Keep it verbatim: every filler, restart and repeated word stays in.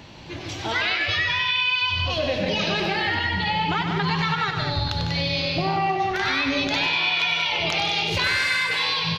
Mat, maganda ka, Mat.